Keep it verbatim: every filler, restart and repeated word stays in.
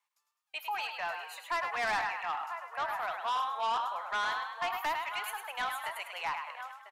Before you go, you should try to wear out your dog. Go for a long walk or run, play fetch, or do something else physically active.